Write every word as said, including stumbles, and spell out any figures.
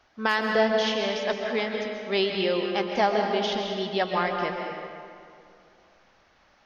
Mandan shares a print, radio, and television media market.